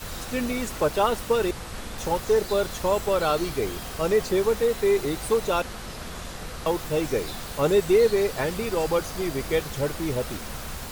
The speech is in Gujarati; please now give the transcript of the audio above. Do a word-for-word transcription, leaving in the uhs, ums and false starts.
વેસ્ટ ઇન્ડિઝ પચાસ પર છોતેર પર છ પર આવી ગઈ અને છેવટે તે એકસો ચાર આઉટ થઈ ગઈ અને દેવે એન્ડી રોબર્ટ્સની વિકેટ ઝડપી હતી.